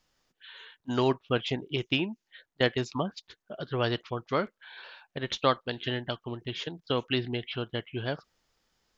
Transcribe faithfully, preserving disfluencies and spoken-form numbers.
Node version eighteen, that is must, otherwise it won't work, and it's not mentioned in documentation, so please make sure that you have